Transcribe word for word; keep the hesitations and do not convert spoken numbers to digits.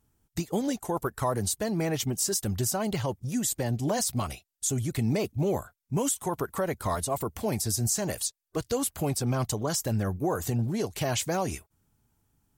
The only corporate card and spend management system designed to help you spend less money so you can make more. Most corporate credit cards offer points as incentives, but those points amount to less than their worth in real cash value.